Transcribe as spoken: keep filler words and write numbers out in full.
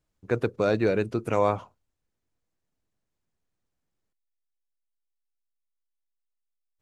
que te pueda ayudar en tu trabajo.